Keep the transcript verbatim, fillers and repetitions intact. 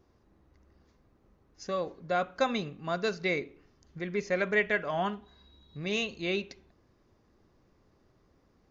So the upcoming Mother's Day will be celebrated on May eighth